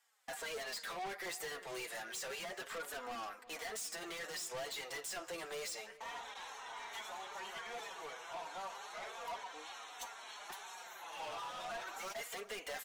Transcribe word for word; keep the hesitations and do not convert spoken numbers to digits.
and his co-workers didn't believe him, so he had to prove them wrong. He then stood near this ledge and did something amazing. I think they definitely